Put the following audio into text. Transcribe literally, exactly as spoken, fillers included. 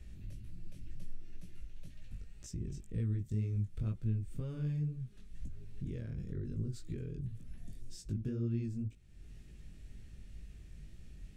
Let's see, is everything popping in fine? Yeah, everything looks good. Stability's in